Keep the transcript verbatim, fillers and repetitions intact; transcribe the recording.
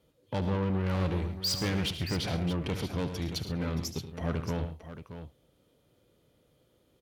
Although in reality, Spanish speakers have no difficulty to pronounce the particle.